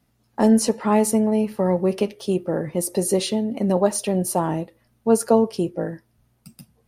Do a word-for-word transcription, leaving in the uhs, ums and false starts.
Unsurprisingly for a wicket-keeper, his position, in the Western side, was goalkeeper.